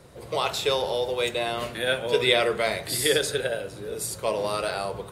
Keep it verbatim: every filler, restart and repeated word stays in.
Watch Hill all the way down yeah, well, to the Outer Banks. Yes, it has. Yes. This has caught a lot of albacore.